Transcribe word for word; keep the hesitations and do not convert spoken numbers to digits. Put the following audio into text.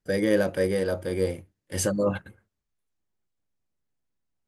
Pegué, la pegué, la pegué. Esa no.